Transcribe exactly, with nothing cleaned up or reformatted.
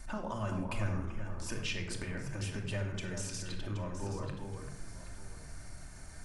"How are you, Cameron?" said Shakespeare, as the janitor assisted him on board.